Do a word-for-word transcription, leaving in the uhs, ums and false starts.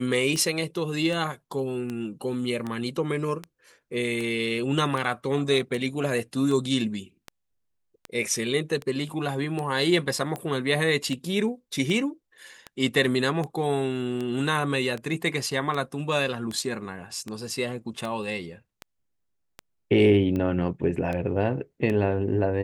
Me hice en estos días con, con mi hermanito menor eh, una maratón de películas de estudio Gilby. Excelentes películas vimos ahí. Empezamos con el viaje de Chikiru, Chihiro y terminamos con una media triste que se llama La tumba de las luciérnagas. No sé si has escuchado de ella. Ey, no, no, pues la verdad, en la, la